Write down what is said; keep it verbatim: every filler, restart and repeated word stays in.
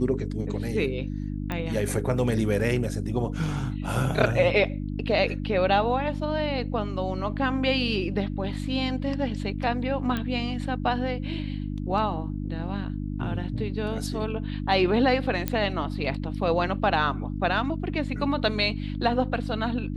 duro que tuve con ella. Sí. Ay, y ahí fue cuando me liberé y me sentí como... Ah. Eh, eh, qué, qué bravo eso de cuando uno cambia y después sientes de ese cambio más bien esa paz de... Wow, ya va. Ahora estoy yo así. Solo. Ahí ves la diferencia de no, sí, esto fue bueno para ambos. Para ambos porque así como también las dos personas